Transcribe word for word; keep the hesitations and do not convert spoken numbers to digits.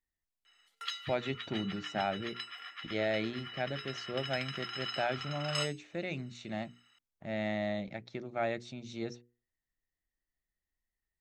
pode tudo, sabe? E aí cada pessoa vai interpretar de uma maneira diferente, né? É, aquilo vai atingir as